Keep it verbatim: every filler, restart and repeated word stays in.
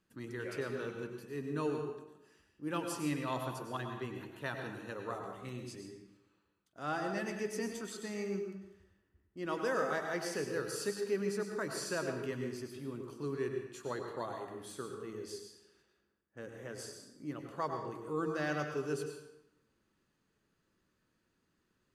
I mean, here, Tim, the, the, in no, we don't see any offensive lineman being capped in the head of Robert Hainsey. Uh, and then it gets interesting. You know, there are, I, I said there are six gimmies. There are probably seven gimmies if you included Troy Pride, who certainly is, has, you know, probably earned that up to this